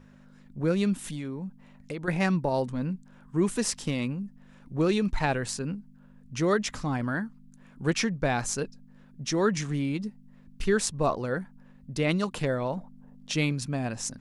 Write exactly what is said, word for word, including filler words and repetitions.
William Few, Abraham Baldwin, Rufus King, William Patterson, George Clymer, Richard Bassett, George Reed, Pierce Butler, Daniel Carroll, James Madison.